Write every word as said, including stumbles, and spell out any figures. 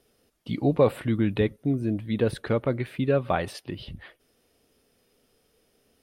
Die Oberflügeldecken sind wie das Körpergefieder weißlich.